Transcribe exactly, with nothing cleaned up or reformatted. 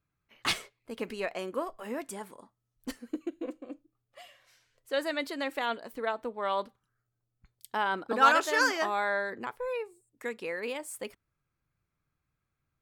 They can be your angel or your devil. So as I mentioned, they're found throughout the world. Um, a lot of them are not very gregarious. They